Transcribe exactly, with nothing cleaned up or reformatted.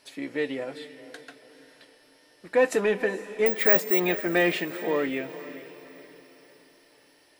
few videos. We've got some inf- interesting information for you.